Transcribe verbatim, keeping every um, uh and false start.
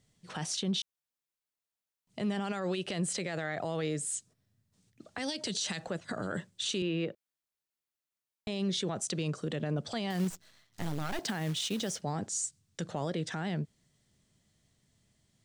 questions. And then on our weekends together, I always, I like to check with her. She, she wants to be included in the plans. And a lot of times she just wants the quality time.